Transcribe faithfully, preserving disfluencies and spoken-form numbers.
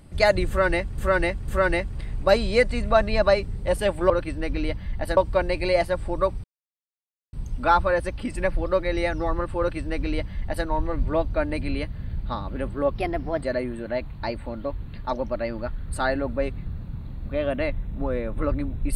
क्या डिफरेंट है डिफरेंट है डिफरेंट है भाई, ये चीज़ बनी है भाई ऐसे व्लॉग खींचने के लिए, ऐसे व्लॉग करने के लिए, ऐसे फोटोग्राफर ऐसे खींचने फोटो के लिए, नॉर्मल फोटो खींचने के लिए, ऐसे नॉर्मल व्लॉग करने के लिए। हाँ मेरे व्लॉग के अंदर बहुत ज़्यादा यूज़ हो रहा है आईफोन, तो आपको पता ही होगा। सारे लोग भाई क्या कर रहे हैं वो व्लॉगिंग